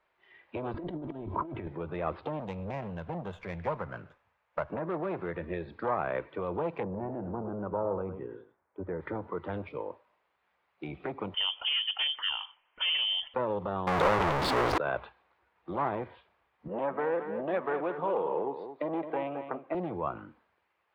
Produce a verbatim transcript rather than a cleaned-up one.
He was intimately acquainted with the outstanding men of industry and government, but never wavered in his drive to awaken men and women of all ages to their true potential. He frequently spellbound audiences that life never, never withholds anything from anyone.